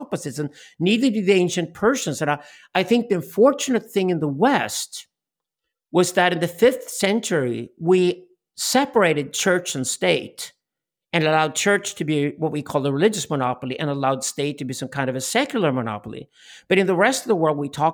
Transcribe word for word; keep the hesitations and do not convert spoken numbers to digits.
opposites, and neither did the ancient Persians. And I, I think the unfortunate thing in the West was that in the fifth century, we separated church and state and allowed church to be what we call a religious monopoly and allowed state to be some kind of a secular monopoly. But in the rest of the world, we talk